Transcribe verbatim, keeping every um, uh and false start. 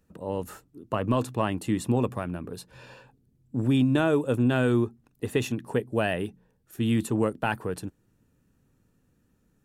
of by multiplying two smaller prime numbers, we know of no efficient, quick way for you to work backwards.